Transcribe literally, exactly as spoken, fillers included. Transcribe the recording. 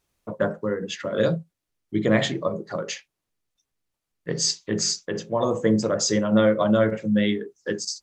like that we're in Australia, we can actually overcoach. It's it's it's one of the things that I see, and I know I know for me, it's